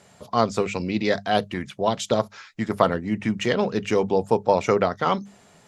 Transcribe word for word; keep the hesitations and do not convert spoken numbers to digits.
on social media at Dudes Watch Stuff. You can find our YouTube channel at joe blow football show dot com.